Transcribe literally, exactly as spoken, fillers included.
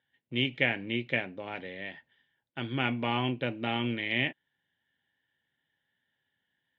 နီးကပ်နီးကပ်သွားတယ်အမှတ်ပေါင်းတစ်သောင်းနဲ့